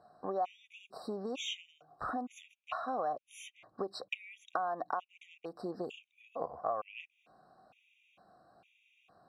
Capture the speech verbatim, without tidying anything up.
reality T V show Prince of Poets, which airs on A T V. Oh, all right.